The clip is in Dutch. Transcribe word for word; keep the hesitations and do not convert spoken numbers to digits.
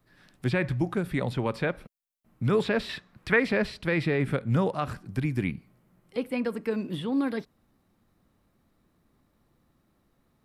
We zijn te boeken via onze WhatsApp nul zes twee zes twee zeven nul acht drie drie. Ik denk dat ik hem zonder dat je